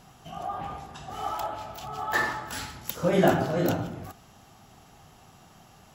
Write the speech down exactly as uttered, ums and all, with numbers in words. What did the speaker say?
可以了，可以了。